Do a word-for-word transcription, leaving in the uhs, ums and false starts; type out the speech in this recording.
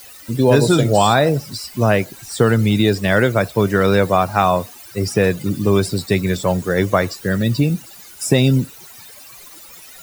do all this those is things. Why, like, certain media's narrative, I told you earlier about how they said Lewis was digging his own grave by experimenting. Same